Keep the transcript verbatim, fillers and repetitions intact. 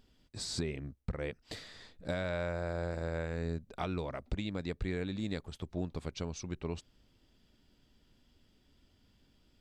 sempre. Eh, allora, prima di aprire le linee, a questo punto facciamo subito lo